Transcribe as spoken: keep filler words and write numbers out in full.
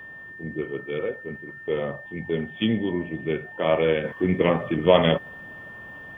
punct de vedere, pentru că suntem singurul județ care în Transilvania